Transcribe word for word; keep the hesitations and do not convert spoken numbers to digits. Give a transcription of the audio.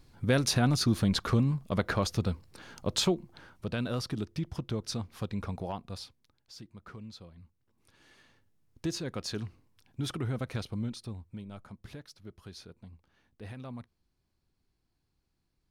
Hvad er alternativet for ens kunde, og hvad koster det? Og to, hvordan adskiller dit produkt sig fra dine konkurrenters, set med kundens øjne? Det til at gå til. Nu skal du høre, hvad Kasper Mønsted mener er komplekst ved prissætning. Det handler om at